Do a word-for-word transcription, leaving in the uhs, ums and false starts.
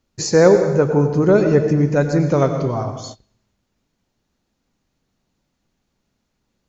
És seu de cultura i activitats intel·lectuals.